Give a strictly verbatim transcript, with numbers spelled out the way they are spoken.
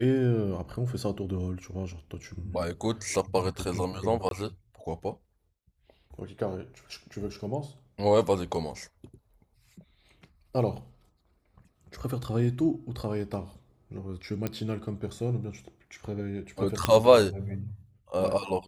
Et euh, après, on fait ça à tour de rôle, tu vois. Genre, toi, tu me Bah écoute, ça me paraît très poses des amusant, questions. vas-y, pourquoi pas? Ok, carré. Tu, tu veux que je commence? Ouais, vas-y, commence. Alors, tu préfères travailler tôt ou travailler tard? Genre, tu es matinal comme personne ou bien tu, tu préfères, tu Le préfères travailler travail, tard? euh, alors